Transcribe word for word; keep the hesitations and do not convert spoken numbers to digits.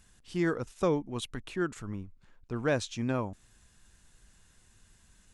Here a thoat was procured for me, the rest you know.